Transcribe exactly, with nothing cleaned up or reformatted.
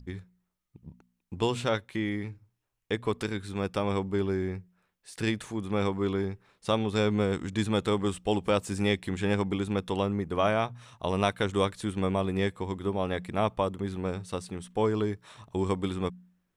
Bolšáky, ekotrh sme tam robili, street food sme robili. Samozrejme, vždy sme to robili v spolupráci s niekým, že nerobili sme to len my dvaja, ale na každú akciu sme mali niekoho, kto mal nejaký nápad, my sme sa s ním spojili a urobili sme